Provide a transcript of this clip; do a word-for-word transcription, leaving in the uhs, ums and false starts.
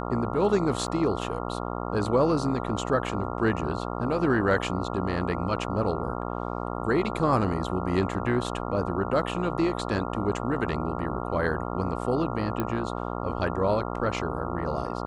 in the building of steel ships, as well as in the construction of bridges and other erections demanding much metalwork, great economies will be introduced by the reduction of the extent to which riveting will be required when the full advantages of hydraulic pressure are realized.